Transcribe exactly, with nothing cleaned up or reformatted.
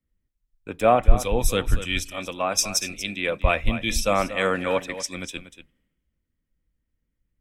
The Dart was also produced under license in India by Hindustan Aeronautics Limited.